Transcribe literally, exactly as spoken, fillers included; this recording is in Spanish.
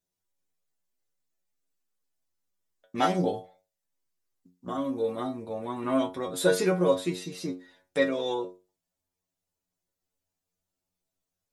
Mango. Mango, mango, mango. No lo probé. O sea, sí lo probé, sí, sí, sí. Pero